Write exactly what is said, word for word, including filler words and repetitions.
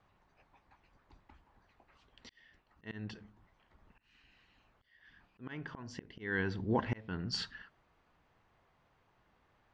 And the main concept here is what happens